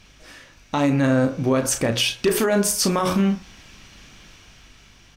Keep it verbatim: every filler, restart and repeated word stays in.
eine Word Sketch Difference zu machen.